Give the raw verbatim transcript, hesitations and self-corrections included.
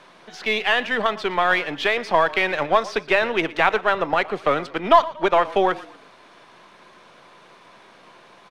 Andrew Hunter Murray and James Harkin, and once again we have gathered around the microphones, but not with our fourth